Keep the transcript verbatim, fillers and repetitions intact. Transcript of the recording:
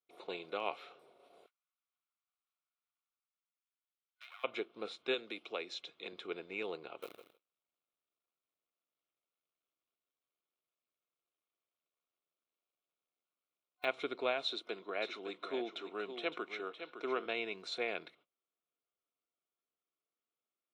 cleaned off. The object must then be placed into an annealing oven. After the glass has been gradually cooled to room temperature, the remaining sand